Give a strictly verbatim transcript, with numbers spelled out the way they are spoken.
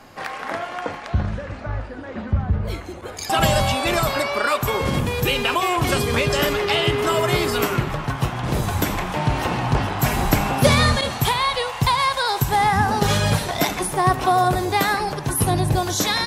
Zawijać videoclip roku. Linda Moon ze swym hitem Ain't No Reason. Tell me, have you ever felt like a star falling down, but the sun is gonna shine?